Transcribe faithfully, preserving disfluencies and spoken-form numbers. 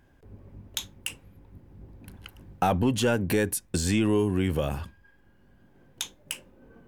Abuja get zero river.